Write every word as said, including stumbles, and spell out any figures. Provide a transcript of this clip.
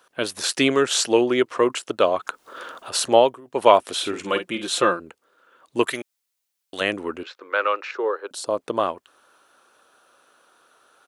As the steamer slowly approached the dock, a small group of officers might be discerned, looking landward as the men on shore had sought them out.